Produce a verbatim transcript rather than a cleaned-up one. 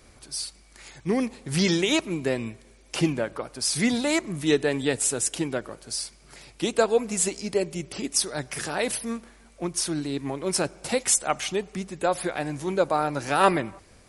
Gottes. Nun, wie leben denn Kinder Gottes? Wie leben wir denn jetzt als Kinder Gottes? Geht darum, diese Identität zu ergreifen und zu leben. Und unser Textabschnitt bietet dafür einen wunderbaren Rahmen.